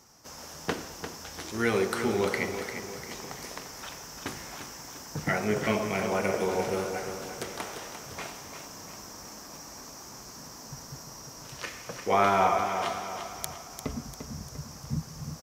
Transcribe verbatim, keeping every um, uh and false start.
Really cool looking. Alright, let me bump my light up a little bit. Wow.